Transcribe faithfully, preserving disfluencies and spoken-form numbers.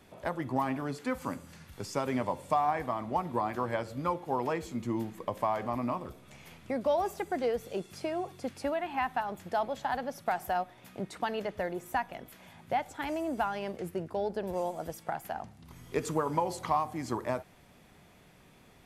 Every grinder is different. The setting of a five on one grinder has no correlation to a five on another. Your goal is to produce a two to two and a half ounce double shot of espresso in twenty to thirty seconds. That timing and volume is the golden rule of espresso. It's where most coffees are at